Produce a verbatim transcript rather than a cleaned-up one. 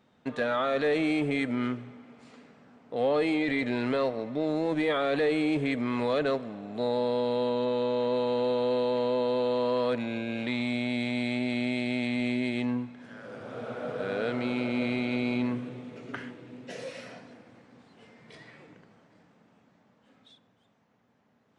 عليهم غير المغضوب عليهم ولا الضالين آمين.